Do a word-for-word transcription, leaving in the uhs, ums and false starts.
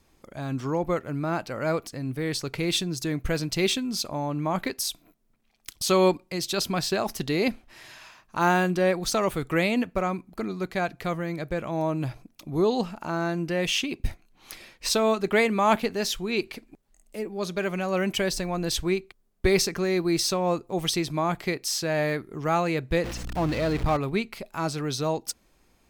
and Robert and Matt are out in various locations doing presentations on markets. So it's just myself today, and uh, we'll start off with grain, but I'm going to look at covering a bit on wool and uh, sheep. So the grain market this week, it was a bit of another interesting one this week. Basically, we saw overseas markets uh, rally a bit on the early part of the week as a result